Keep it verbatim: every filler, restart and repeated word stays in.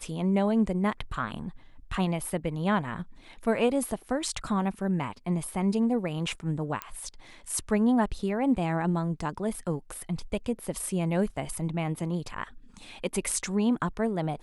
difficulty in knowing the nut pine, Pinus sabiniana, for it is the first conifer met in ascending the range from the west, springing up here and there among Douglas oaks and thickets of ceanothus and manzanita. Its extreme upper limit